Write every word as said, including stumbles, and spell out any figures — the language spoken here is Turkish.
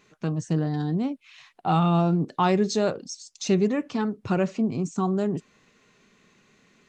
da mesela yani. Aa, ayrıca çevirirken parafin insanların